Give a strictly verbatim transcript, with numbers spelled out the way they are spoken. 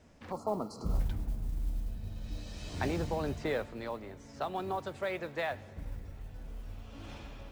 performance tonight. I need a volunteer from the audience. Someone not afraid of death.